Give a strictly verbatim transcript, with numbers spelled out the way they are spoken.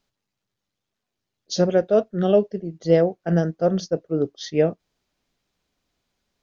Sobretot no la utilitzeu en entorns de producció